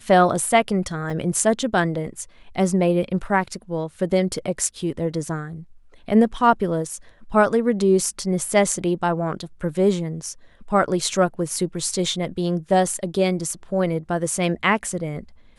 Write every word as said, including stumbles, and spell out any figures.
fell a second time in such abundance as made it impracticable for them to execute their design. And the populace, partly reduced to necessity by want of provisions, partly struck with superstition at being thus again disappointed by the same accident,